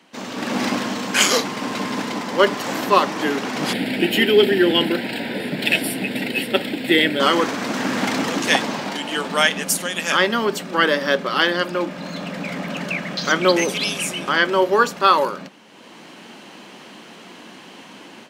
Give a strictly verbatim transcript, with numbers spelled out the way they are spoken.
What the fuck, dude? Did you deliver your lumber? Yes. Damn it, I would... Okay, dude, you're right. It's straight ahead. I know it's right ahead, but I have no... I have no... Take it easy. I have no horsepower.